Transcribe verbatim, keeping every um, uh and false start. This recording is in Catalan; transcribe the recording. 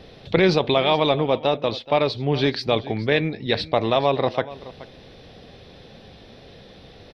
Després aplegava la novetat als pares músics del convent i es parlava al refectori.